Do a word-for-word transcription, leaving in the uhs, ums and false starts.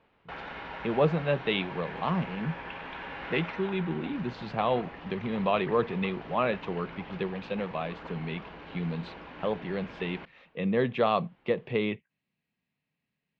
It wasn't that they were lying. They truly believed this is how their human body worked, and they wanted it to work because they were incentivized to make humans healthier and safe. And their job, get paid,